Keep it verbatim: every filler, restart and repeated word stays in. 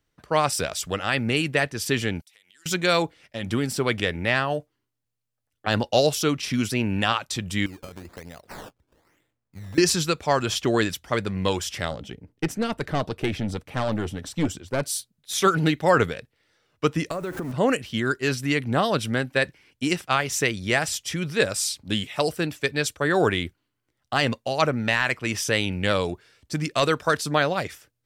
process. When I made that decision ten years ago and doing so again now, I'm also choosing not to do everything else. This is the part of the story that's probably the most challenging. It's not the complications of calendars and excuses. That's certainly part of it. But the other component here is the acknowledgement that if I say yes to this, the health and fitness priority, I am automatically saying no to the other parts of my life.